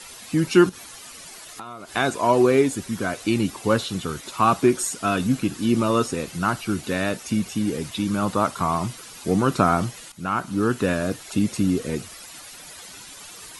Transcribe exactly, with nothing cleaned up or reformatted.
future. Uh, as always, if you got any questions or topics, uh, you can email us at notyourdadtt at gmail dot com. One more time, notyourdadtt at